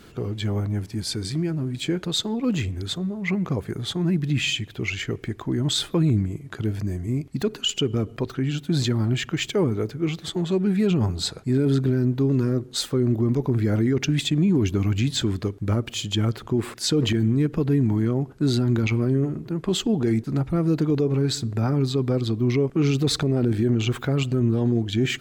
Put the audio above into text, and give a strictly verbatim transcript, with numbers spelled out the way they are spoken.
To działanie w diecezji, mianowicie to są rodziny, są małżonkowie, to są najbliżsi, którzy się opiekują swoimi krewnymi i to też trzeba podkreślić, że to jest działalność Kościoła, dlatego że to są osoby wierzące i ze względu na swoją głęboką wiarę i oczywiście miłość do rodziców, do babci, dziadków, codziennie podejmują z zaangażowaniem tę posługę i to naprawdę tego dobra jest bardzo, bardzo dużo. Już doskonale wiemy, że w każdym domu gdzieś